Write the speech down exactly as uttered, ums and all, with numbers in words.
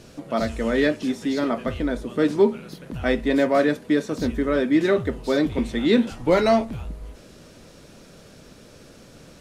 para que vayan y sigan la página de su Facebook. Ahí tiene varias piezas en fibra de vidrio que pueden conseguir. Bueno,